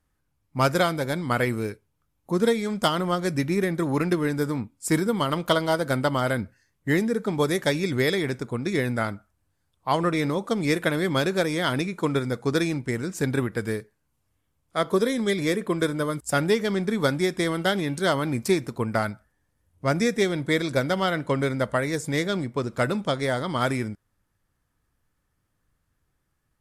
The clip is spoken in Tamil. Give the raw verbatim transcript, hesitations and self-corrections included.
மதுராந்தகன் மறைவு. குதிரையும் தானுமாக திடீரென்று உருண்டு விழுந்ததும் சிறிதும் மனம் கலங்காத கந்தமாறன் எழுந்திருக்கும் போதே கையில் வேலை எடுத்துக்கொண்டு எழுந்தான். அவனுடைய நோக்கம் ஏற்கனவே மறுகரையை அணுகி கொண்டிருந்த குதிரையின் பேரில் சென்றுவிட்டது. அக்குதிரையின் மேல் ஏறிக்கொண்டிருந்தவன் சந்தேகமின்றி வந்தியத்தேவன் தான் என்று அவன் நிச்சயித்துக் கொண்டான். வந்தியத்தேவன் பேரில் கந்தமாறன் கொண்டிருந்த பழைய சிநேகம் இப்போது கடும் பகையாக மாறியிருந்தது.